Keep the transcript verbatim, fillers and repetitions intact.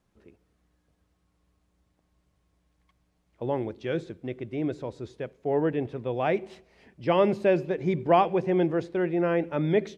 Along with Joseph, Nicodemus also stepped forward into the light. John says that he brought with him, in verse thirty-nine, a mixture